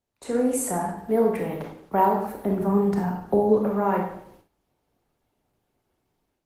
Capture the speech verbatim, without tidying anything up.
Teresa, Mildred, Ralph and Vonda all arrived